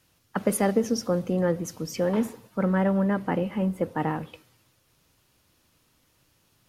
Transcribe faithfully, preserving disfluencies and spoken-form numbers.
A pesar de sus continuas discusiones, formaron una pareja inseparable.